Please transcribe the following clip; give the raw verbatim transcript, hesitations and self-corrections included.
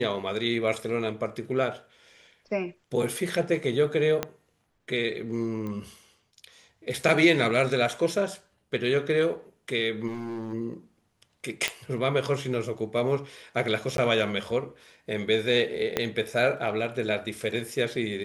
o Madrid y Barcelona en particular, Sí, pues fíjate que yo creo que mm, está bien hablar de las cosas, pero yo creo que, mm, que- que nos va mejor si nos ocupamos a que las cosas vayan mejor, en vez de eh, empezar a hablar de las diferencias y,